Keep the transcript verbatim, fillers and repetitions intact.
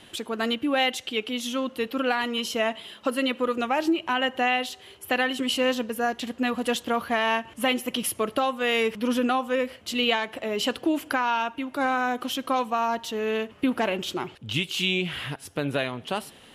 Przekładanie piłeczki, jakieś rzuty, turlanie się, chodzenie po równoważni, ale też staraliśmy się, żeby zaczerpnęły chociaż trochę zajęć takich sportowych, drużynowych, czyli jak siatkówka, piłka koszykowa czy piłka ręczna. Dzieci spędzają czas